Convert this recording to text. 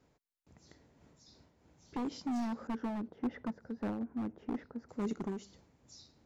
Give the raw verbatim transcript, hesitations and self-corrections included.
песня ухожу мальчишка сказал мальчишка сквозь грусть